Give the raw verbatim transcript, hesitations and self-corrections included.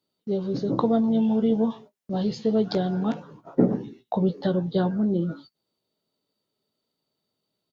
yavuze ko bamwe muri bo bahise bajyanwa ku bitaro bya Munini